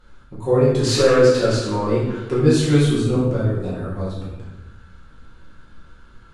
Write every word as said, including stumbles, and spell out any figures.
According to Sarah's testimony, the mistress was no better than her husband.